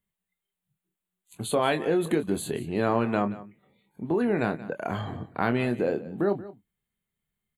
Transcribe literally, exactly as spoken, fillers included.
So I, it was good to see, you know, and um, believe it or not, uh, I mean, the real